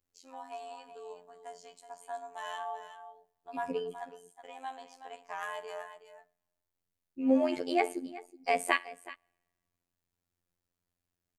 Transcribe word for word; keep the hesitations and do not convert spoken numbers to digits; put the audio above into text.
gente morrendo, muita gente passando mal, numa condição extremamente precária. Muito. E assim, essa, essa